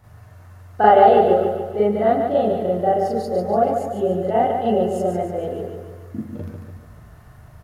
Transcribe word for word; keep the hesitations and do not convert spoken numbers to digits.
Para ello, tendrán que enfrentar sus temores y entrar en el cementerio.